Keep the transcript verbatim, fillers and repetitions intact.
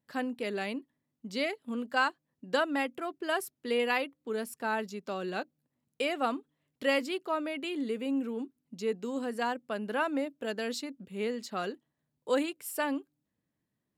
खन कयलनि जे हुनका द मेट्रोप्लस प्लेराइट पुरस्कार जीतौलक एवं ट्रैजिकोमेडी लिविंग रूम जे दू हजार पन्द्रह मे प्रदर्शित भेल छल ओहिक सङ्ग